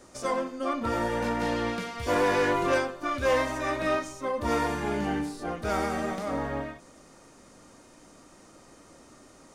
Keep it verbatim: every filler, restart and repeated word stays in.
Son honneur est fier, tous les aînés sont devenus soldats.